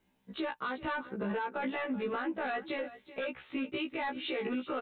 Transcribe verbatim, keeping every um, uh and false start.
च्या आठांक घरा कडल्यान विमानतळाचेर एक सिटी कॅब शेड्यूल कर.